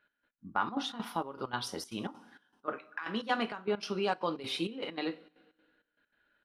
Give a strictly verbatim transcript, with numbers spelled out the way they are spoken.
¿Vamos a favor de un asesino? Porque a mí ya me cambió en su día con The Shield, en el...